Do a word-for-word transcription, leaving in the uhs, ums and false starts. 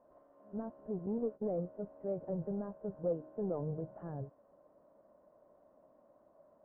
Map the unit length of thread and the map of weights along with pants.